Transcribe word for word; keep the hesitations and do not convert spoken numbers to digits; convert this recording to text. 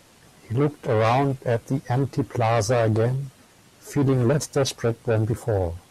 He looked around at the empty plaza again, feeling less desperate than before.